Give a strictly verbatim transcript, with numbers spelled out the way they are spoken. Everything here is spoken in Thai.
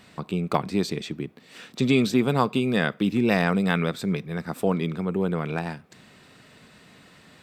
ฮอว์กิงก่อนที่จะเสียชีวิตจริงๆสตีเฟนฮอว์กิงเนี่ยปีที่แล้วในงานเว็บซัมมิตเนี่ยนะครับโฟนอินเข้ามาด้วยในวันแรก